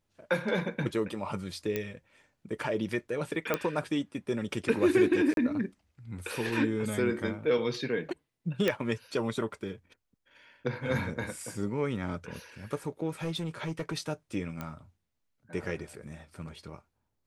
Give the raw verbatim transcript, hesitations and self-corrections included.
補聴器も外して、で帰り絶対忘れっから取んなくていいって言ってるのに結局忘れてるとか、そういうなんかそれ絶対面白い。いやめっちゃ面白くてすごいなと思って、やっぱそこを最初に開拓したっていうのがでかいですよね、その人は。